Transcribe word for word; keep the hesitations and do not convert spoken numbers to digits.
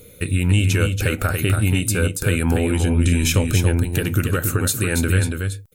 You need your pay packet, you need to pay your mortgage and do your shopping and get a good reference at the end of it.